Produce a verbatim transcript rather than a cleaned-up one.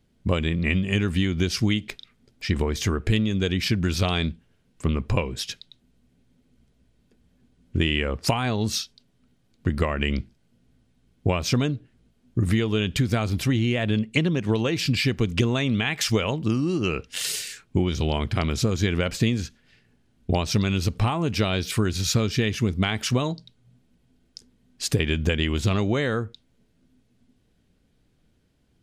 But in an interview this week, she voiced her opinion that he should resign from the post. The uh, files regarding Wasserman revealed that in two thousand three he had an intimate relationship with Ghislaine Maxwell, ugh, who was a longtime associate of Epstein's. Wasserman has apologized for his association with Maxwell, stated that he was unaware